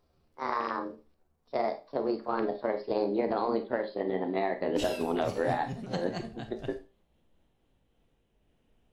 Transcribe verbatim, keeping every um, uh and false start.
um, to, to week one, the first game. You're the only person in America that doesn't want to overact.